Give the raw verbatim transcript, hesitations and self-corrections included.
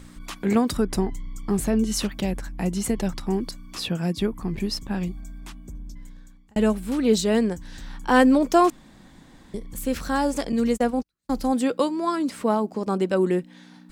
L'Entretemps, un samedi sur quatre à dix-sept heures trente sur Radio Campus Paris. Alors vous les jeunes, à mon temps, ces phrases, nous les avons entendues au moins une fois au cours d'un débat houleux.